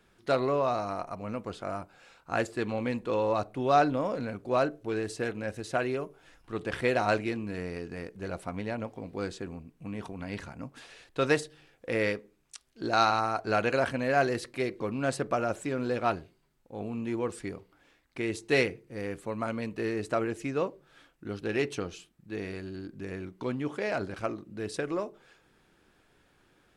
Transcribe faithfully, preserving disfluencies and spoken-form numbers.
A, a, bueno, pues a, a este momento actual, ¿no? En el cual puede ser necesario proteger a alguien de, de, de la familia, ¿no? Como puede ser un, un hijo o una hija, ¿no? Entonces, eh, la, la regla general es que con una separación legal o un divorcio que esté eh, formalmente establecido, los derechos del, del cónyuge, al dejar de serlo,